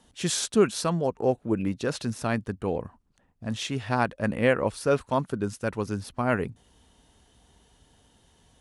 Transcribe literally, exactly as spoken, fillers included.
She stood somewhat awkwardly just inside the door, and she had an air of self-confidence that was inspiring.